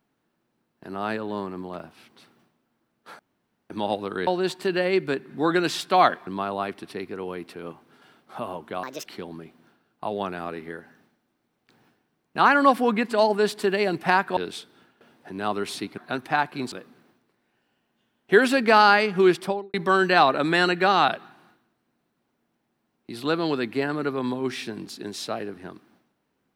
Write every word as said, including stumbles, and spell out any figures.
and I alone am left. I'm all there is. All this today, but we're going to start in my life to take it away too. Oh, God, just kill me. I want out of here. Now, I don't know if we'll get to all this today, unpack all this. And now they're seeking, unpacking it. Here's a guy who is totally burned out, a man of God. He's living with a gamut of emotions inside of him.